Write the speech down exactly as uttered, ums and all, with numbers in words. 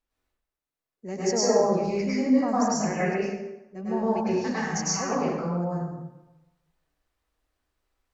และโจยืนขึ้นด้วยความสำนึกและมองไปที่อาหารเช้าอย่างกังวล